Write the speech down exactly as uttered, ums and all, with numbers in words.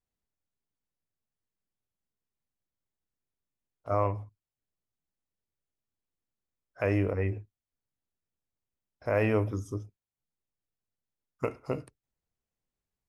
اه. ايوه ايوه. ايوه بالظبط.